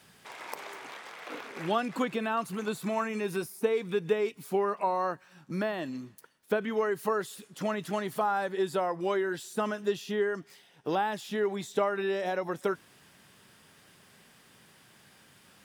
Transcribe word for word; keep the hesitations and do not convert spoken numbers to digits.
One quick announcement this morning is a save the date for our men. February first, twenty twenty-five is our Warriors Summit this year. Last year we started it at over thirteen.